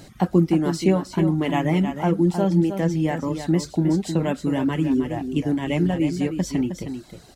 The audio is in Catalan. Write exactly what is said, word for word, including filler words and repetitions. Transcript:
A continuació, enumerarem alguns dels mites i errors més comuns sobre el programari lliure i donarem la visió que se n'hi té.